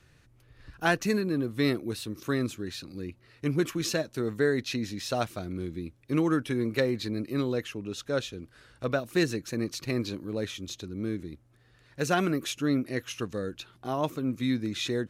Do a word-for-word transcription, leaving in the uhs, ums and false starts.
I attended an event with some friends recently in which we sat through a very cheesy sci-fi movie in order to engage in an intellectual discussion about physics and its tangent relations to the movie. As I'm an extreme extrovert, I often view these shared